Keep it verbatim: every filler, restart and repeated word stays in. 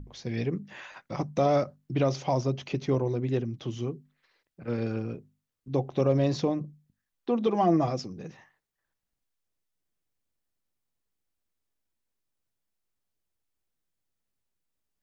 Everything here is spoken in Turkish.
Çok severim. Hatta biraz fazla tüketiyor olabilirim tuzu. Ee, Doktoram en son durdurman lazım dedi.